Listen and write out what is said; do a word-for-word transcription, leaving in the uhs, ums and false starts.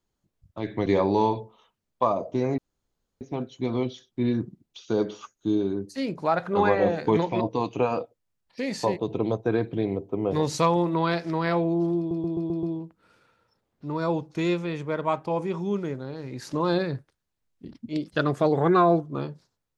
Ai, que Maria Alô, pá, tem certos jogadores que percebe-se que Sim, claro que não agora é. depois Não, não- falta outra, sim, sim. falta outra matéria-prima também. Não são, não é, não é o. Não é o Tevez, Berbatov e Rooney, né? Isso não é. E já não falo Ronaldo, né?